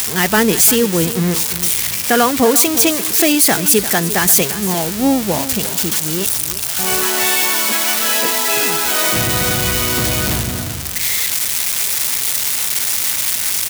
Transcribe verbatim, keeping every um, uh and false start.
艾班尼斯會晤。特朗普聲稱非常接近達成俄烏和平協議。